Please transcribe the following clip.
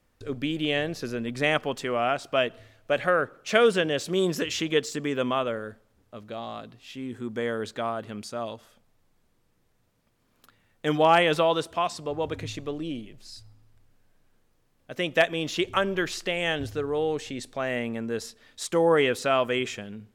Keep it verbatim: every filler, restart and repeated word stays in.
obedience is an example to us, but, but her chosenness means that she gets to be the mother of God, she who bears God himself. And why is all this possible? Well, because she believes. I think that means she understands the role she's playing in this story of salvation.